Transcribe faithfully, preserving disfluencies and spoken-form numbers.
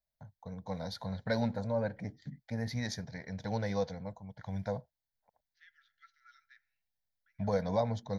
con, con las, con las preguntas, ¿no? A ver qué, qué decides entre, entre una y otra, ¿no? Como te comentaba. Bueno, vamos con